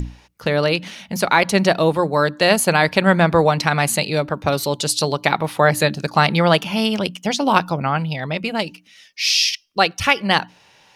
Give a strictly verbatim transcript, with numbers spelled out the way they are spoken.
clearly. And so I tend to overword this. And I can remember one time I sent you a proposal just to look at before I sent it to the client. And you were like, hey, like there's a lot going on here. Maybe like, shh, like tighten up.